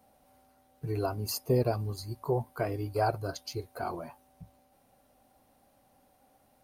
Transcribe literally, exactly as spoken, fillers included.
Pri la mistera muziko kaj rigardas ĉirkaŭe.